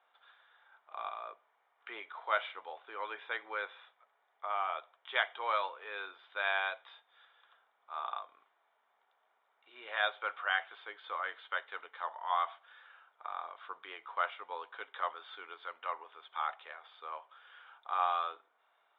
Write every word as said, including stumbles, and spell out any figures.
uh, being questionable. The only thing with uh, Jack Doyle is that um, he has been practicing, so I expect him to come off uh, from being questionable. It could come as soon as I'm done with this podcast. So uh,